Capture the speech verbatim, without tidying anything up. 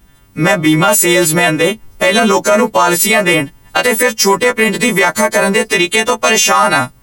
ਮੈਂ ਬੀਮਾ ਸੇਲਜ਼ਮੈਨ ਦੇ ਪਹਿਲਾਂ ਲੋਕਾਂ ਨੂੰ ਪਾਲਿਸੀਆਂ ਦੇਣ ਅਤੇ ਫਿਰ ਛੋਟੇ ਪ੍ਰਿੰਟ ਦੀ ਵਿਆਖਿਆ ਕਰਨ ਦੇ ਤਰੀਕੇ ਤੋਂ ਪਰੇਸ਼ਾਨ ਹਾਂ।